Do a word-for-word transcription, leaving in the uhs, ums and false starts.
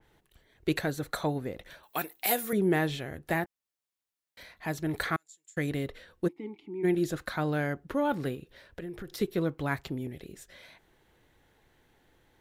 because of COVID. On every measure, that has been concentrated within communities of color broadly, but in particular Black communities.